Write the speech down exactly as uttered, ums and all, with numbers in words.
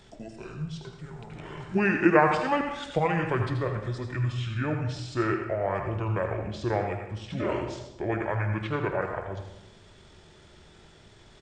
cool things. I can't remember. Wait, it actually might be funny if I did that because, like, in the studio we sit on, well, they're metal, we sit on, like, the stools. But, like, I mean, the chair that I have has